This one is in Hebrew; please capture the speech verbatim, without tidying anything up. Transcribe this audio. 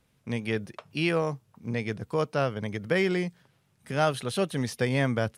נגד איו, נגד דקוטה ונגד ביילי, קרב שלשות שמסתיים